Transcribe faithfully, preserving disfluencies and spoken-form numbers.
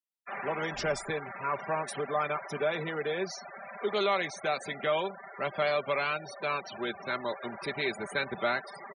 A lot of interest in how France would line up today. Here it is. Hugo Lloris starts in goal. Rafael Varane starts with Samuel Umtiti as the centre-backs.